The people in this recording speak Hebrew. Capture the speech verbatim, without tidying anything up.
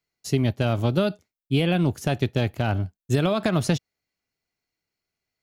עושים יותר עבודות, יהיה לנו קצת יותר קל. זה לא רק הנושא